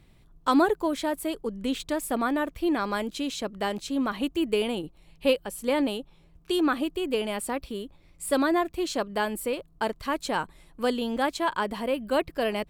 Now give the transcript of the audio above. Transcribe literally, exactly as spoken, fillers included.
अमरकोशाचे उद्दिष्ट समानार्थी नामांची शब्दांची माहिती देणे हे असल्याने ती माहिती देण्यासाठी समानार्थी शब्दांचे अर्थाच्या व लिंगाच्या आधारे गट करण्यात